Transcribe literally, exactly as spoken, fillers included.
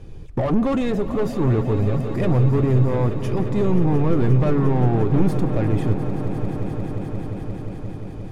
먼 거리에서 크로스 올렸거든요. 꽤 먼 거리에서 쭉 띄운 공을 왼발로 논스톱 발리슛